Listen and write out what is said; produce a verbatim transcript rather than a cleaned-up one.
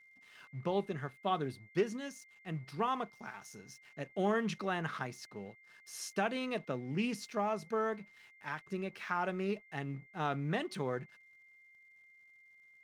both in her father's business and drama classes at Orange Glen High School, studying at the Lee Strasberg Acting Academy, and uh, mentored